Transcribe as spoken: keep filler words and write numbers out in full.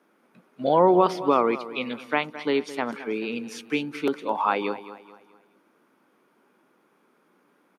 Moore was buried in Ferncliff Cemetery in Springfield, Ohio.